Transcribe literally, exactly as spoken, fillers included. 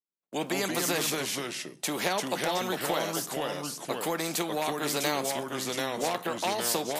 will be, will in, be position in position to help, to help upon, upon request, request according to Walker's announcement. Walker also